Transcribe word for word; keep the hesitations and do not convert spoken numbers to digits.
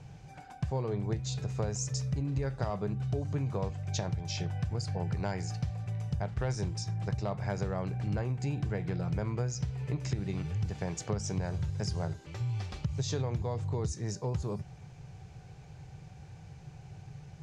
following which the first India Carbon Open Golf Championship was organized. At present, the club has around ninety regular members, including defense personnel as well. The Shillong Golf Course is also a